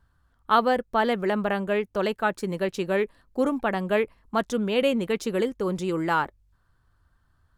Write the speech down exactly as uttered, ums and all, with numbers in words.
அவர் பல விளம்பரங்கள், தொலைக்காட்சி நிகழ்ச்சிகள், குறும்படங்கள் மற்றும் மேடை நிகழ்ச்சிகளில் தோன்றியுள்ளார்.